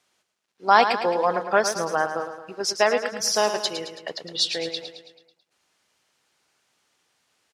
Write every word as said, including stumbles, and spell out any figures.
Likeable on a personal level, he was a very conservative administrator.